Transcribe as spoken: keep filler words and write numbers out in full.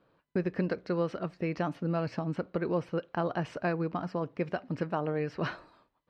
who the conductor was of the Dance of the Melotons, but it was the L S O. We might as well give that one to Valerie as well.